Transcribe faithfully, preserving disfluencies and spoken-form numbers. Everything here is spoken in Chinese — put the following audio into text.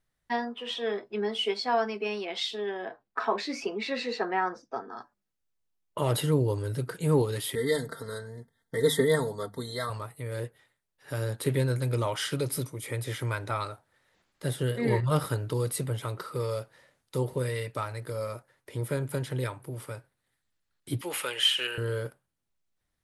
嗯，就是你们学校那边也是考试形式是什么样子的呢？哦，其实我们的，因为我的学院可能每个学院我们不一样嘛，因为呃这边的那个老师的自主权其实蛮大的，但是我嗯们很多基本上课都会把那个评分分成两部分，一部分是。